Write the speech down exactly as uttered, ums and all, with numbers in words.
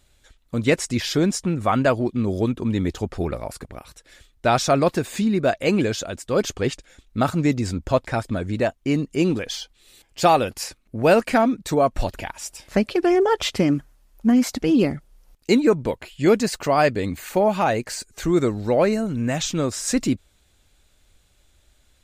Und jetzt die schönsten Wanderrouten rund um die Metropole rausgebracht. Da Charlotte viel lieber Englisch als Deutsch spricht, machen wir diesen Podcast mal wieder in English. Charlotte, welcome to our podcast. Thank you very much, Tim. Nice to be here. In your book, you're describing four hikes through the Royal National City.